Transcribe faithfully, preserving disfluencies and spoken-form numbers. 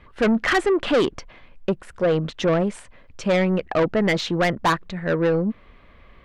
"From Cousin Kate!" exclaimed Joyce, tearing it open as she went back to her room.